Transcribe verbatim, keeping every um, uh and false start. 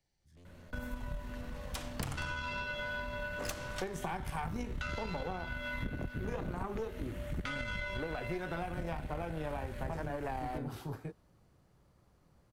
เป็นสาขาที่ต้องบอกว่าเลือกแล้วเลือกอีกเลือกหลายที่ก็ตอนแรกไม่ยากตอนแรกมีอะไรแฟชั่นไอแลนด์